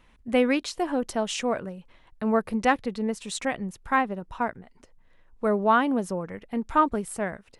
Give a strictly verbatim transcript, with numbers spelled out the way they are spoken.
They reached the hotel shortly and were conducted to Mister Stretton's private apartment, where wine was ordered and promptly served.